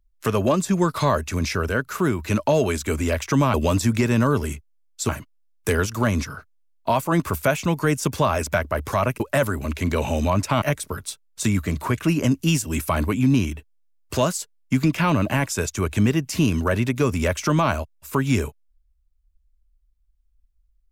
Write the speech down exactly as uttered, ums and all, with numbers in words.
For the ones who work hard to ensure their crew can always go the extra mile, the ones who get in early, so there's Grainger, offering professional-grade supplies backed by product so everyone can go home on time. Experts, so you can quickly and easily find what you need. Plus, you can count on access to a committed team ready to go the extra mile for you.